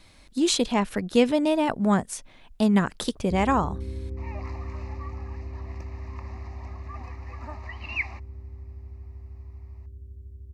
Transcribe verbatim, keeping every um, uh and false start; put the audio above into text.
You should have forgiven it at once and not kicked it at all.